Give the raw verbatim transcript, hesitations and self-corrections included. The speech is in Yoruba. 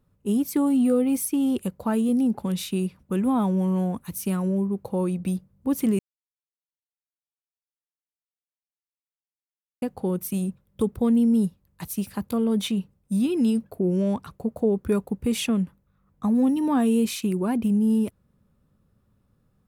èyí tí ó yọrí sí ẹ̀kọ́ ayé ní nǹkan ṣe pẹ̀lú àwòrán àti àwọn orúkọ ibi. Bó tilẹ̀ kẹ́kọ̀ọ́ ti toponymy àti cartology yìí ní kò wọn àkókò preoccupation. Àwọn onímọ̀ ayé ṣe ìwádìí ní